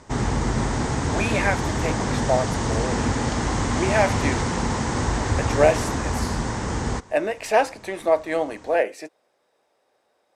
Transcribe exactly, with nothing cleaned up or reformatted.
We have to take responsibility. We have to address this. And Saskatoon's not the only place. It's